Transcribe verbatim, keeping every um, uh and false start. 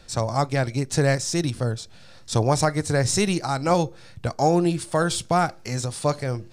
So I got to get to that city first. So once I get to that city, I know the only first spot is a fucking